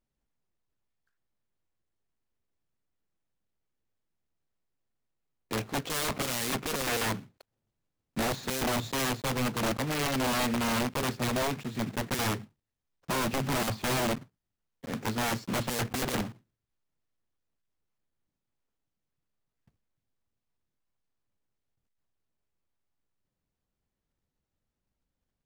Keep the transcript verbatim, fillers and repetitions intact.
He escuchado por ahí, pero no sé, no sé, o sea, como que no, como no, no, no me interesado mucho, siento que hay mucha información, entonces no sé, explícame.